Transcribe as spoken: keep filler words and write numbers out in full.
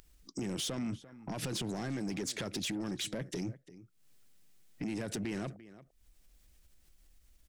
you know, some offensive lineman that gets cut that you weren't expecting, and you'd have to be an up.